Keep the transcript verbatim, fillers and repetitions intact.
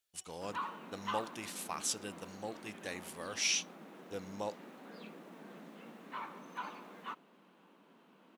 of God, the multifaceted, the multi-diverse, the mul